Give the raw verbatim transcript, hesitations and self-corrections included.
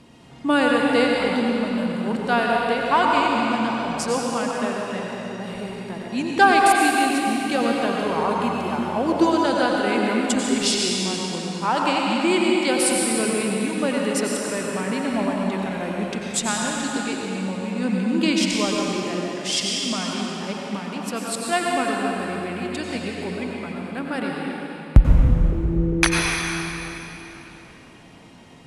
ಅಮ್ಮ ಇರುತ್ತೆ, ಅದು ನಿಮ್ಮನ್ನು ನೋಡ್ತಾ ಇರುತ್ತೆ, ಹಾಗೆ ನಿಮ್ಮನ್ನು ಅಬ್ಸರ್ವ್ ಮಾಡ್ತಾ ಇರುತ್ತೆ ಅಂತ ಹೇಳ್ತಾರೆ. ಇಂಥ ಎಕ್ಸ್ಪೀರಿಯನ್ಸ್ ಮುಖ್ಯವತ್ತಾದರೂ ಆಗಿದೆಯಾ? ಹೌದು ಅನ್ನೋದಾದರೆ ನಮ್ಮ ಜೊತೆ ಶೇರ್ ಮಾಡ್ಬೋದು. ಹಾಗೆ ಇದೇ ರೀತಿಯ ಸುದ್ದಿಗಳಿಗೆ ನೀವು ಮರೆಯದೆ ಸಬ್ಸ್ಕ್ರೈಬ್ ಮಾಡಿ ನಮ್ಮ ವಾಣಿಜ್ಯ ಕನ್ನಡ ಯೂಟ್ಯೂಬ್ ಚಾನಲ್. ಜೊತೆಗೆ ನಿಮ್ಮ ವಿಡಿಯೋ ನಿಮಗೆ ಇಷ್ಟವಾದಲ್ಲಿ ಶೇರ್ ಮಾಡಿ, ಲೈಕ್ ಮಾಡಿ, ಸಬ್ಸ್ಕ್ರೈಬ್ ಮಾಡೋದನ್ನ ಮರಿಬೇಡಿ. ಜೊತೆಗೆ ಕಾಮೆಂಟ್ ಮಾಡೋದನ್ನ ಮರಿಬೇಡಿ.